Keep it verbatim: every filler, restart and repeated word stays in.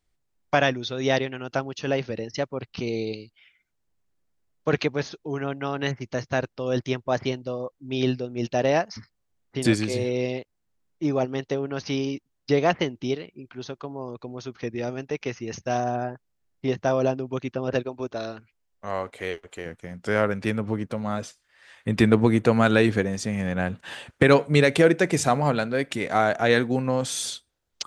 para el uso diario no nota mucho la diferencia porque, porque pues uno no necesita estar todo el tiempo haciendo mil, dos mil tareas, Sí, sino sí, sí. que igualmente uno sí llega a sentir, incluso como, como subjetivamente, que sí está, sí está volando un poquito más el computador. Ah, ok, ok, ok. Entonces ahora entiendo un poquito más, entiendo un poquito más la diferencia en general. Pero mira que ahorita que estábamos hablando de que hay, hay algunos